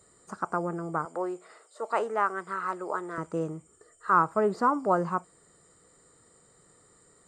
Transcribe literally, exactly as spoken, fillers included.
sa katawan ng baboy. So, kailangan hahaluan natin. Ha, for example, ha,